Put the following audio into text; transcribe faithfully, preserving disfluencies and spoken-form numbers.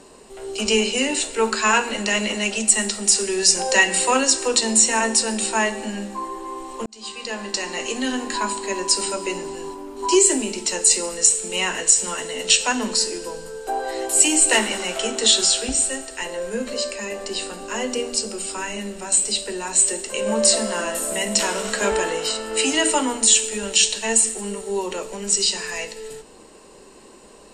die dir hilft, Blockaden in deinen Energiezentren zu lösen, dein volles Potenzial zu entfalten und dich wieder mit deiner inneren Kraftquelle zu verbinden. Diese Meditation ist mehr als nur eine Entspannungsübung. Sie ist ein energetisches Reset, eine Möglichkeit, dich von all dem zu befreien, was dich belastet, emotional, mental und körperlich. Viele von uns spüren Stress, Unruhe oder Unsicherheit